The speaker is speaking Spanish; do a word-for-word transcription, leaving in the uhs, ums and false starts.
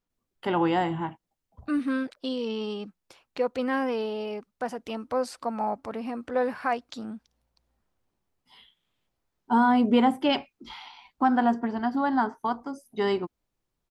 que lo voy a dejar. Ujú. ¿Y qué opina de pasatiempos como, por ejemplo, el hiking? Ay, vieras que cuando las personas suben las fotos, yo digo,